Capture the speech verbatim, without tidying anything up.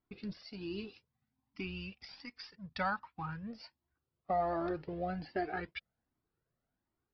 you can see the six dark ones are the ones that I